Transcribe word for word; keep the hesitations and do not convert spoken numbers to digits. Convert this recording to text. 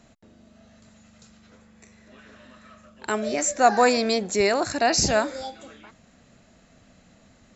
а мне с тобой иметь дело хорошо